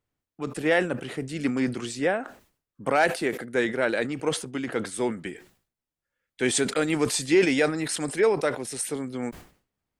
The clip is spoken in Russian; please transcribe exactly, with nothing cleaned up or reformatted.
вот реально приходили мои друзья, братья, когда играли, они просто были как зомби. То есть вот они вот сидели, я на них смотрел вот так вот со стороны, думаю,